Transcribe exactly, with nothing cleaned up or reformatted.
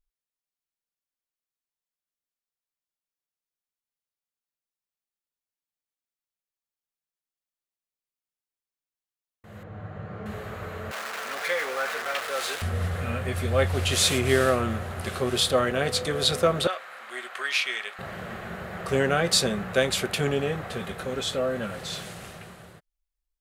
Okay, well that about does it. Uh, if you like what you see here on Dakota Starry Nights, give us a thumbs up. We'd appreciate it. Clear nights, and thanks for tuning in to Dakota Starry Nights.